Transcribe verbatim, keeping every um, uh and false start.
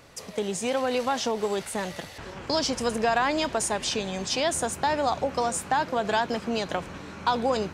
Госпитализировали в ожоговый центр. Площадь возгорания, по сообщению эм че эс, составила около ста квадратных метров. Огонь